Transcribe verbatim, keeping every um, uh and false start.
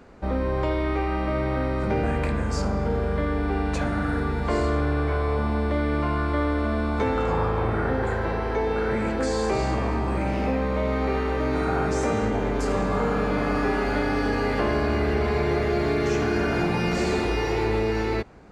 The mechanism turns. The clockwork creaks slowly as the molten lava churns.